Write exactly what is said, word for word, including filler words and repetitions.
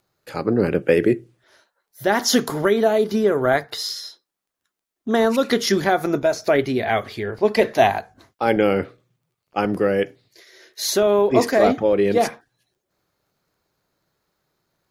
Kamen Rider, baby. That's a great idea, Rex. Man, look at you having the best idea out here. Look at that. I know. I'm great. So, Please okay. Clap, audience. Yeah.